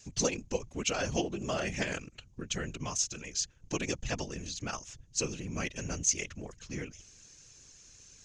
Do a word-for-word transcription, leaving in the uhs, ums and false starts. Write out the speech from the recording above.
plain book which I hold in my hand, returned Demosthenes, putting a pebble in his mouth, so that he might enunciate more clearly.